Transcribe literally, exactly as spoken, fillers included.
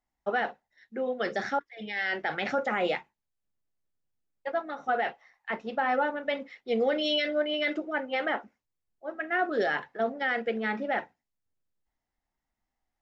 เขาแบบดูเหมือนจะเข้าใจงานแต่ไม่เข้าใจอ่ะก็ต้องมาคอยแบบอธิบายว่ามันเป็นอย่างงู้นงี้งั้นงู้นงี้งั้นทุกวันเนี้ยแบบโอ๊ยมันน่าเบื่อแล้วงานเป็นงานที่แบบ